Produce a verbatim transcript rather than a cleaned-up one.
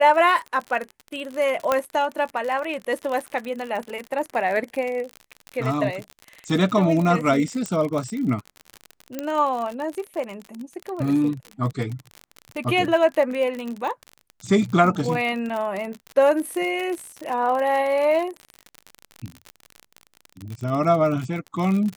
te abra a partir de o esta otra palabra y entonces tú vas cambiando las letras para ver qué, qué ah, le trae. ¿Sería como unas raíces o algo así, no? No, no es diferente, no sé cómo mm, decirlo. Ok. Si okay. quieres luego te envío el link, ¿va? Sí, claro que bueno, sí. Bueno, entonces ahora es... Pues ahora van a hacer con